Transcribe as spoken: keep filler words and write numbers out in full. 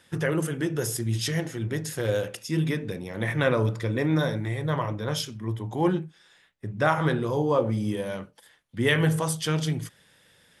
بتعمله في البيت بس بيتشحن في البيت في كتير جدا. يعني احنا لو اتكلمنا ان هنا ما عندناش البروتوكول الدعم اللي هو بي بيعمل فاست شارجنج